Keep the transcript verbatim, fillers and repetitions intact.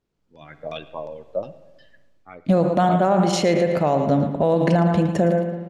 var galiba orada. Herkes Yok ben daha bir şeyde kaldım. O glamping tarafı